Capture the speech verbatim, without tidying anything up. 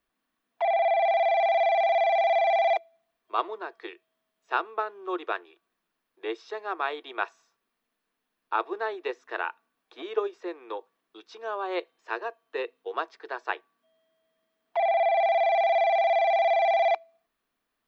まもなくさんばん乗り場に列車が参ります。危ないですから黄色い線の内側へ下がってお待ちください。